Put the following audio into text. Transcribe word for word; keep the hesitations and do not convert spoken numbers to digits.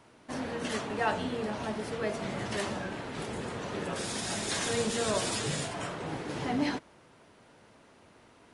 就是比较意义的话，就是未成年对同意，所以就还没有。